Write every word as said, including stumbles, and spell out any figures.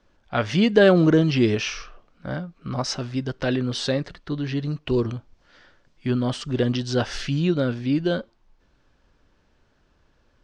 A vida é um grande eixo, né? Nossa vida está ali no centro e tudo gira em torno. E o nosso grande desafio na vida